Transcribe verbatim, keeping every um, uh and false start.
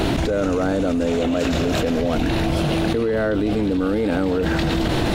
on a ride on the uh, Mighty Bluefin one. Here we are leaving the marina. We're